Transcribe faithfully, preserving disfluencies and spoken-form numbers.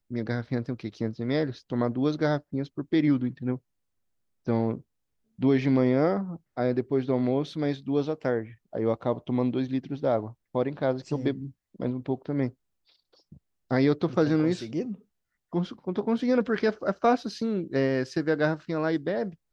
Minha garrafinha tem o quê? quinhentos mililitros? Tomar duas garrafinhas por período, entendeu? Então, duas de manhã, aí depois do almoço, mais duas à tarde. Aí eu acabo tomando dois litros d'água. Fora em casa que eu Sim. bebo mais um pouco também. Aí eu tô E tem fazendo isso. conseguido? Cons- Tô conseguindo, porque é, é fácil assim. é, você vê a garrafinha lá e bebe.